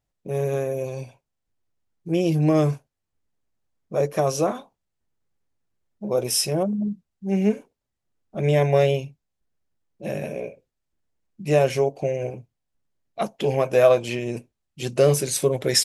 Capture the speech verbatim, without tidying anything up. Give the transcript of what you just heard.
É, minha irmã vai casar agora esse ano. Uhum. A minha mãe viajou com a turma dela de, de dança, eles foram para